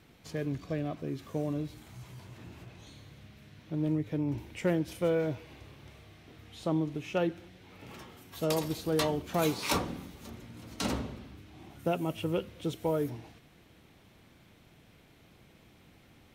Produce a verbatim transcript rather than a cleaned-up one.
Said and clean up these corners, and then we can transfer some of the shape. So obviously I'll trace that much of it just by